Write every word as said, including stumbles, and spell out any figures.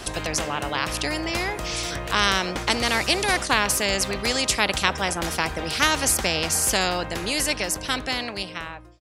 but there's a lot of laughter in there. Um, and then our indoor classes, we really try to capitalize on the fact that we have a space, so the music is pumping, we have